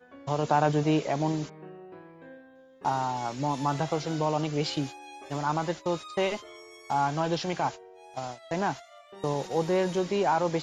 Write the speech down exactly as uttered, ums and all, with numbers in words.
ধরো তারা যদি এমন আহ মাধ্যাকর্ষণ বল অনেক বেশি, যেমন আমাদের তো হচ্ছে আহ নয় দশমিক আট, তাই না? তো ওদের যদি আরো বেশি